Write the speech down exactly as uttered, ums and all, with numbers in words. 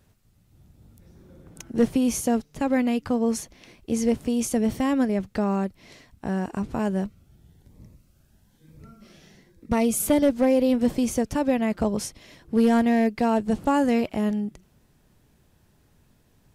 The Feast of Tabernacles is the feast of the family of God, uh, our Father. By celebrating the Feast of Tabernacles, we honor God the Father and